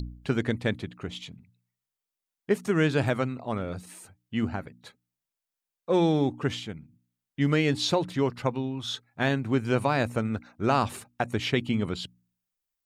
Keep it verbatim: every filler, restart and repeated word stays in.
to the contented Christian. If there is a heaven on earth, you have it. O Christian, you may insult your troubles, and with Leviathan laugh at the shaking of a